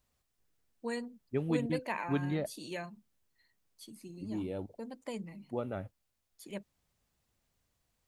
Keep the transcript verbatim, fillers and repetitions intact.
Quên, Giống Win quên với với cả Win với chị à, chị gì ấy chị nhỉ? gì à, Quên mất tên này. quên rồi. Chị đẹp.